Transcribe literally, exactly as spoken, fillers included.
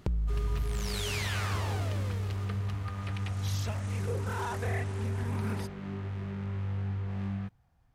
最後まで